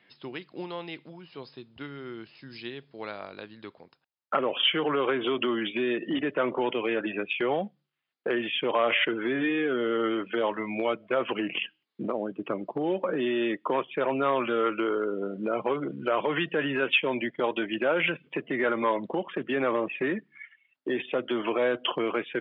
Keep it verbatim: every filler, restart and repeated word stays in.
historique. On en est où sur ces deux sujets pour la, la ville de Contes? Alors, sur le réseau d'eau usée, il est en cours de réalisation et il sera achevé euh, vers le mois d'avril. Non, il est en cours. Et concernant le, le, la, re, la revitalisation du cœur de village, c'est également en cours, c'est bien avancé et ça devrait être réceptif